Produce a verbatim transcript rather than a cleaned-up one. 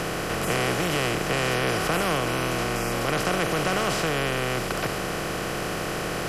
Eh, Zano, buenas tardes, cuéntanos. Eh,